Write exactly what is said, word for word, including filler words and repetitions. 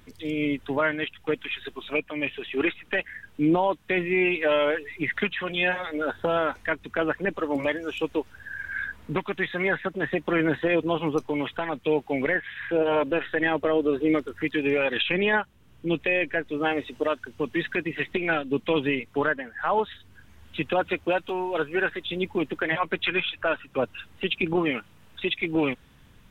и това е нещо, което ще се посъветваме с юристите, но тези а, изключвания са, както казах, неправомерни, защото докато и самия съд не се произнесе относно законността на този конгрес, БФС няма право да взима каквито и да било решения, но те, както знаем, си правят каквото искат и се стигна до този пореден хаос. Ситуация, която разбира се, че никой тук няма печеливши тази ситуация. Всички губим. Всички губим.